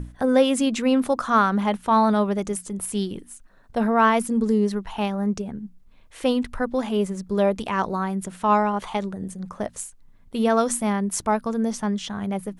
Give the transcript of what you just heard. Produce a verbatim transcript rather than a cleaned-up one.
A lazy, dreamful calm had fallen over the distant seas. The horizon blues were pale and dim. Faint purple hazes blurred the outlines of far-off headlands and cliffs. The yellow sand sparkled in the sunshine as if